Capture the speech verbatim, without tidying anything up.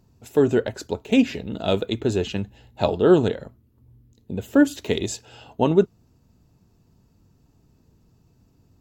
further explication of a position held earlier. In the first case, one would